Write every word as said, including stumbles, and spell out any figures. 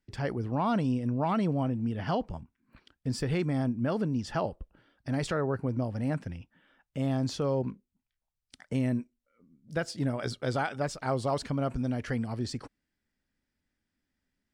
tight with Ronnie, and Ronnie wanted me to help him and said, hey man, Melvin needs help. And I started working with Melvin Anthony. And so, and that's, you know, as, as I, that's, I was always coming up, and then I trained obviously